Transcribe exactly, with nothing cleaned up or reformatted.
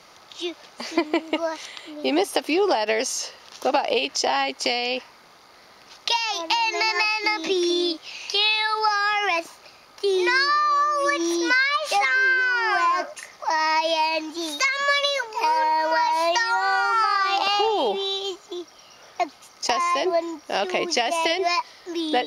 You missed a few letters. What about H I J? K N N N P Q R S T. No, it's my song. Y N G. Somebody want my song. Who? Justin? Okay, Justin. Let